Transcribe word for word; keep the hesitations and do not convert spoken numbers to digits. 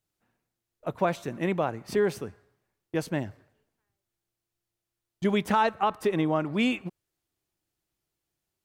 A question. Anybody? Seriously. Yes, ma'am. Do we tithe up to anyone? We